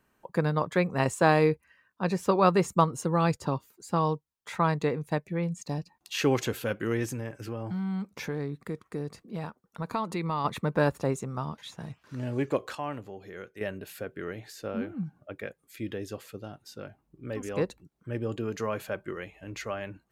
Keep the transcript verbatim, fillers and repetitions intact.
going to not drink there. So I just thought, well, this month's a write-off, so I'll try and do it in February instead. Shorter February, isn't it, as well? Mm, true. Good, good. Yeah. And I can't do March. My birthday's in March, so. Yeah, we've got Carnival here at the end of February, so mm. I get a few days off for that. So maybe That's I'll good. maybe I'll do a dry February and try and